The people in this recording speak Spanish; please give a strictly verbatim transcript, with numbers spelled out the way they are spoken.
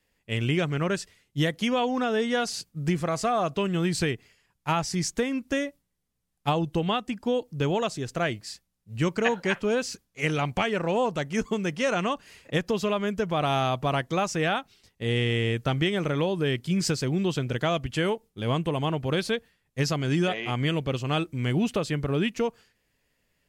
en ligas menores. Y aquí va una de ellas disfrazada, Toño, dice, asistente automático de bolas y strikes. Yo creo que esto es el umpire robot, aquí donde quiera, ¿no? Esto solamente para, para clase A. Eh, también el reloj de quince segundos entre cada picheo. Levanto la mano por ese. Esa medida, sí, a mí en lo personal me gusta, siempre lo he dicho.